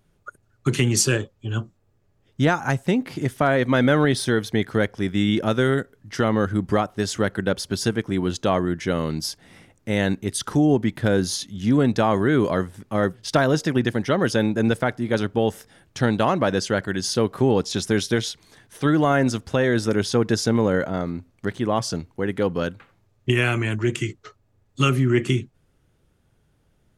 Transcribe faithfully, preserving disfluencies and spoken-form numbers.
What can you say, you know? Yeah, I think if I if my memory serves me correctly, the other drummer who brought this record up specifically was Daru Jones. And it's cool because you and Daru are are stylistically different drummers, and, and the fact that you guys are both turned on by this record is so cool. It's just there's there's through lines of players that are so dissimilar. Um, Ricky Lawson, way to go, bud. Yeah, man, Ricky. Love you, Ricky.